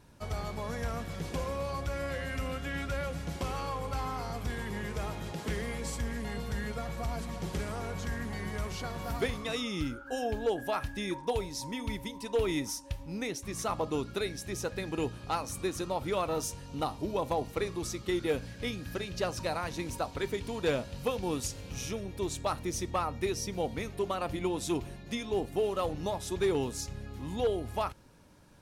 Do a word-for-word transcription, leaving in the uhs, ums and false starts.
Na manhã, Cordeiro de Deus, pão da vida, príncipe da paz, grande El Shaddai. Vem aí o Louvarte dois mil e vinte e dois, neste sábado, três de setembro, às dezenove horas, na Rua Valfredo Siqueira, em frente às garagens da Prefeitura. Vamos juntos participar desse momento maravilhoso de louvor ao nosso Deus. Louvar